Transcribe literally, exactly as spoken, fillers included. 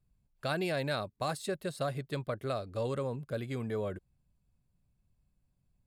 కాని ఆయన పాశ్చాత్య సాహిత్యం పట్ల గౌరవం కలిగి ఉండేవాడు.